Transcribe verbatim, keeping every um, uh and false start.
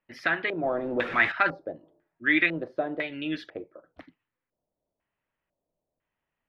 Sunday morning with my husband, reading the Sunday newspaper.